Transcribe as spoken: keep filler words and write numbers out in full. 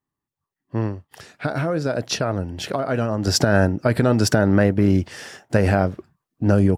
Hmm. How, how is that a challenge? I, I don't understand. I can understand maybe they have know your